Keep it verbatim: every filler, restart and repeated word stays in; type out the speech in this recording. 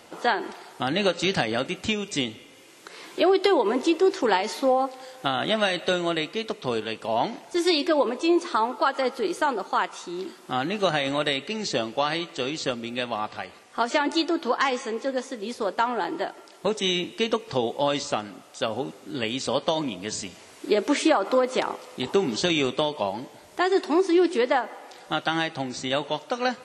戰。啊，呢個主題有啲挑戰。因為對我們基督徒來說，啊，因為對我哋基督徒嚟講，這是一個我們經常掛在嘴上的話題。啊，呢個係我哋經常掛喺嘴上面嘅話題。好像基督徒愛神，這個是理所當然的。好似基督徒愛神就好理所當然嘅事，也不需要多講，亦都唔需要多講。但是同時又覺得，啊，但係同時又覺得咧。